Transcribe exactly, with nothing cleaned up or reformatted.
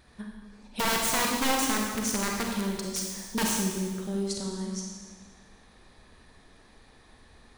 He had sat himself beside the countess, listening with closed eyes.